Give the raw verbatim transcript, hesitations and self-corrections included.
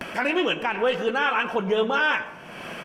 ครั้งนี้ไม่เหมือนกันเว้ยคือหน้าร้านคนเยอะมาก